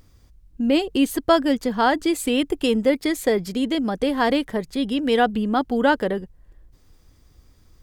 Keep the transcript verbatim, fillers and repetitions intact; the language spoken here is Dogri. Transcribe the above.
में इस भगल च हा जे सेह्त केंदर च सर्जरी दे मते हारे खर्चें गी मेरा बीमा पूरा करग।